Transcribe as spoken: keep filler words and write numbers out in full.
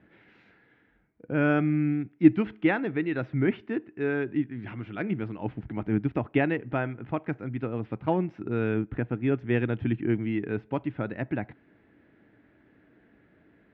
Ähm, ihr dürft gerne, wenn ihr das möchtet, äh, wir haben schon lange nicht mehr so einen Aufruf gemacht, aber ihr dürft auch gerne beim Podcast-Anbieter eures Vertrauens, äh, präferiert wäre natürlich irgendwie äh, Spotify oder Apple.